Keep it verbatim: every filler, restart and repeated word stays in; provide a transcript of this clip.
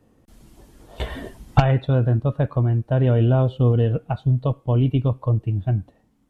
Ha hecho desde entonces comentarios aislados sobre asuntos políticos contingentes.